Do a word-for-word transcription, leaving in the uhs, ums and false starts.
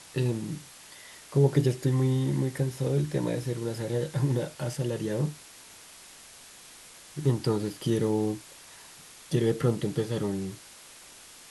Em, Como que ya estoy muy, muy cansado del tema de ser un asara- una asalariado. Entonces quiero, quiero de pronto empezar un,